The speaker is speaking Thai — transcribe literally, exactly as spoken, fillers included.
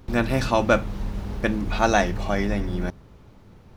งั้นให้เขาแบบเป็นพาไหลพอยต์อะไรอย่างงี้ไหม